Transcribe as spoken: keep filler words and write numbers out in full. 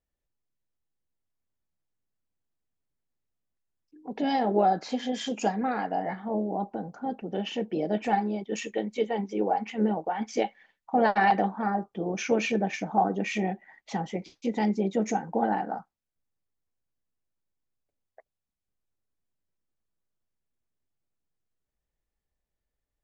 对，我其实是转码的，然后我本科读的是别的专业，就是跟计算机完全没有关系。后来的话，读硕士的时候，就是想学计算机，就转过来了。